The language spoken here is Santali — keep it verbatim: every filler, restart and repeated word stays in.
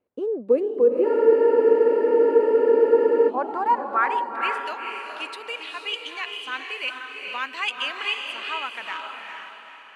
ᱤᱧ ᱵᱟᱹᱧ ᱯᱟᱹᱛᱭᱟᱹᱣ ᱦᱚᱴᱚᱨᱟᱱ ᱵᱟᱹᱲᱤᱡ ᱵᱨᱤᱡ ᱫᱚ ᱠᱤᱪᱷᱩ ᱫᱤᱱ ᱦᱟᱹᱵᱤᱡ ᱤᱧᱟᱹᱜ ᱥᱟᱱᱛᱤ ᱨᱮ ᱵᱟᱸᱫᱷᱟᱭ ᱮᱢ ᱨᱮᱧ ᱥᱟᱦᱟᱣ ᱟᱠᱟᱫᱟ ᱾